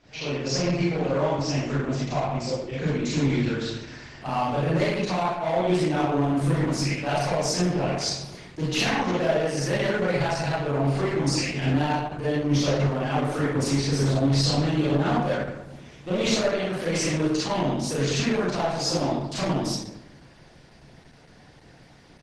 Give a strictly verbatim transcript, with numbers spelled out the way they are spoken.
Actually, the same people that are on the same frequency talking, so it could be two users. Um, but then they can talk all using that one frequency. That's called simplex. The challenge with that is, is that everybody has to have their own frequency, and that then you start to run out of frequencies because there's only so many of them out there. Then you start interfacing with tones. There's two different types of tones.